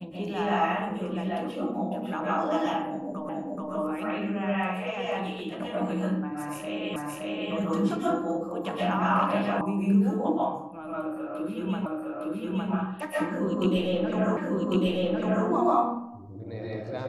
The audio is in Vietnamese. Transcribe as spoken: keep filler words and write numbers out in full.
hèn chi là hèn chi là trước một trận đấu á là đội đội phải đưa ra cái cái gì cái đội hình mà sẽ sẽ đội hình sức của của trận đó cái trận nghiên cứu một mà kiểu như mà kiểu như mà các người đi nó đúng người đi nó đúng đúng không? Cái này thực ra